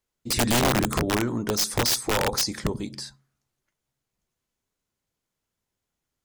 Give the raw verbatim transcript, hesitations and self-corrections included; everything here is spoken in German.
Ethylenglycol und das Phosphoroxychlorid.